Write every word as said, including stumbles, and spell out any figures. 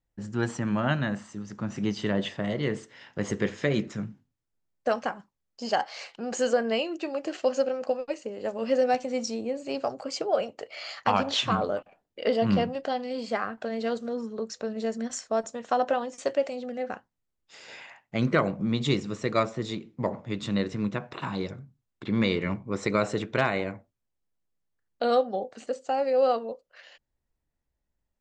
As duas semanas, se você conseguir tirar de férias, vai ser perfeito. Então tá, já. Não precisa nem de muita força pra me convencer. Já vou reservar quinze dias e vamos curtir muito. Aqui me Ótimo. fala. Eu já quero Hum. me planejar, planejar os meus looks, planejar as minhas fotos. Me fala pra onde você pretende me levar. Então, me diz, você gosta de. Bom, Rio de Janeiro tem muita praia. Primeiro, você gosta de praia? Amo, você sabe, eu amo.